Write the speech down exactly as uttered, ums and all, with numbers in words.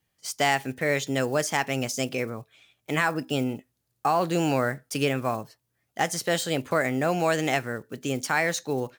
staff, and parish know what's happening at Saint Gabriel and how we can all do more to get involved. That's especially important, no more than ever, with the entire school